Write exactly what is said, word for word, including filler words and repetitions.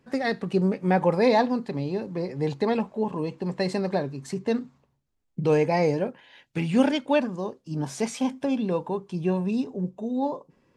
Porque me me acordé de algo entre medio de- del tema de los cubos Rubik. Tú me estás diciendo, claro, que existen dodecaedros, pero yo recuerdo, y no sé si estoy loco, que yo vi un cubo